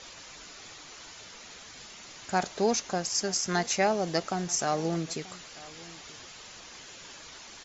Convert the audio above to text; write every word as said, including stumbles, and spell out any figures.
картошка с с начала до конца лунтик